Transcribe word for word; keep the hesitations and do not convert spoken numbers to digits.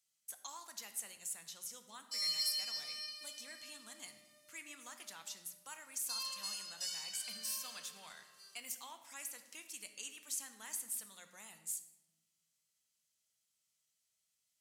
It's all the jet-setting essentials you'll want for your next getaway, like European linen, premium luggage options, buttery soft Italian leather bags, and so much more. And it's all priced at fifty to eighty percent less than similar brands.